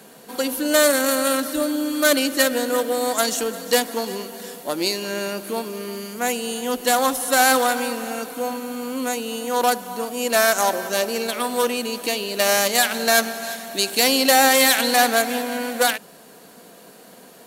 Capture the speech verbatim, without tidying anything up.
طفلا ثم لتبلغوا أشدكم ومنكم من يتوفى ومنكم من يرد إلى أرذل العمر لكي لا يعلم لكي لا يعلم من بعد